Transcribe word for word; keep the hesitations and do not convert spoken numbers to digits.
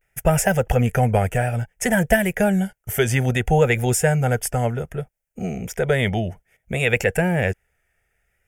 Vous pensez à votre premier compte bancaire, là. Tu sais, dans le temps à l'école, là, vous faisiez vos dépôts avec vos scènes dans la petite enveloppe, là. Hum, c'était bien beau. Mais avec le temps...